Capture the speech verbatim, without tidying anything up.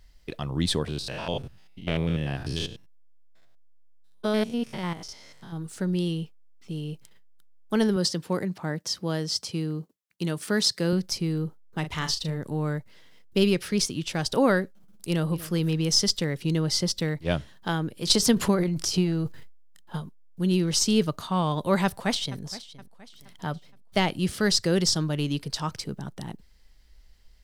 on resources to help young women in that position? Well, I think that um, for me, the one of the most important parts was to, you know, first go to my pastor or maybe a priest that you trust, or, you know, hopefully maybe a sister, if you know a sister. Yeah. Um, it's just important to, um, when you receive a call or have questions, have question, have question, have question, uh, that you first go to somebody that you can talk to about that.